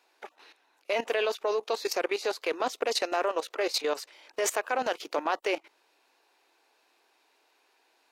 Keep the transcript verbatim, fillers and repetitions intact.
Entre los productos y servicios que más presionaron los precios, destacaron el jitomate,